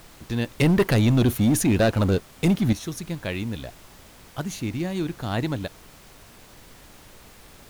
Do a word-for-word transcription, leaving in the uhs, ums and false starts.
എന്റെ കയ്യിൽ നിന്നൊരു ഫീസ് ഈടാക്കണത് എനിക്ക് വിശ്വസിക്കാൻ കഴിയുന്നില്ല. അത് ശരിയായ ഒരു കാര്യമല്ല.